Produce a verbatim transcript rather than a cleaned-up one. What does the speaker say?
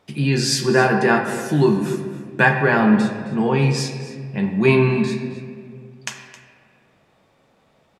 is without a doubt full of background noise and wind